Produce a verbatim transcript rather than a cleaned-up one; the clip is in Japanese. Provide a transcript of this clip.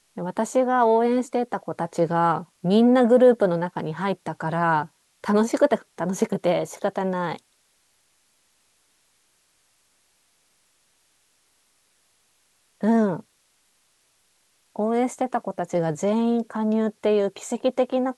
で私が応援してた子たちが、みんなグループの中に入ったから、楽しくて楽しくて仕方ない。うん。応援してた子たちが全員加入っていう奇跡的な